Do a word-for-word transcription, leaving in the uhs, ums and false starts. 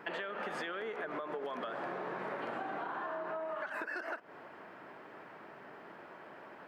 Banjo-Kazooie and Mumblewumba.